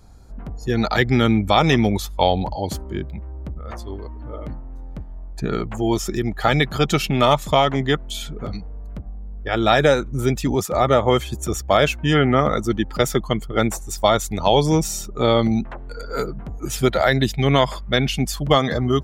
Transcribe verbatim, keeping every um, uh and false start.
ihren eigenen Wahrnehmungsraum ausbilden. Also äh, der, wo es eben keine kritischen Nachfragen gibt. Ähm, ja, leider sind die U S A da häufig das Beispiel, ne? Also die Pressekonferenz des Weißen Hauses. Ähm, äh, es wird eigentlich nur noch Menschen Zugang ermöglicht,